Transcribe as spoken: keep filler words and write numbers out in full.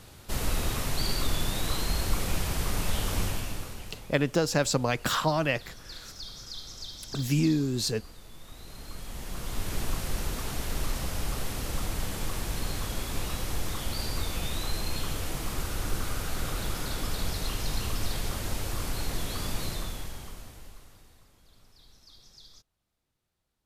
And it does have some iconic views. It